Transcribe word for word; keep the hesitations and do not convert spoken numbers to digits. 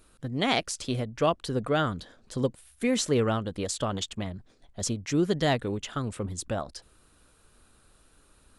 But next he had dropped to the ground to look fiercely around at the astonished man as he drew the dagger which hung from his belt.